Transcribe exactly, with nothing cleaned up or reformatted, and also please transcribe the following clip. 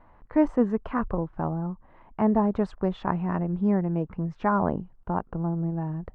"Chris is a capital fellow, and I just wish I had him here to make things jolly," thought the lonely lad.